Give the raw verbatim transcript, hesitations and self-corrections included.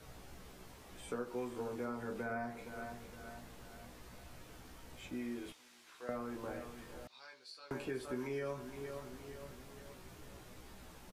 Circles going down her back. She is probably my behind the sun kissed the meal.